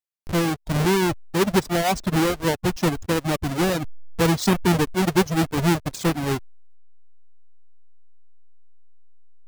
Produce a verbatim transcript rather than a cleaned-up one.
to, to me, maybe gets lost in the overall picture of the twelve nothing win, but it's something that individually for him could certainly